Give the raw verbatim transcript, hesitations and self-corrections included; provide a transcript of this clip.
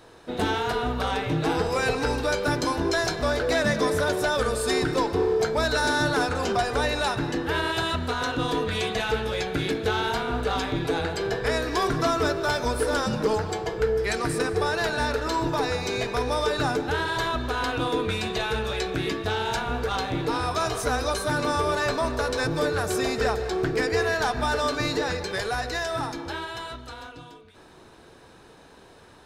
Todo el mundo está contento y quiere gozar sabrosito. Vuela la rumba y baila. La palomilla lo invita a bailar. El mundo lo está gozando. Que no se pare la rumba y vamos a bailar. La palomilla lo invita a bailar. Avanza, gózalo ahora y móntate tú en la silla. Que viene la palomilla y te la lleva.